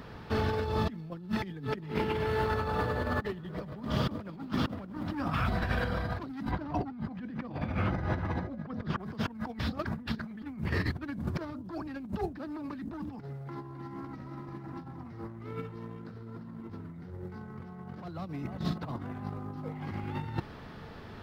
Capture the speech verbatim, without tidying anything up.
Si Manday lang kini. Kay di gabot sa manang usapan niya. Pangitaon ko yun ikaw. O batas-batas ng komisar ng kambing na nagtago nilang dugan ng malibuto. Malami style.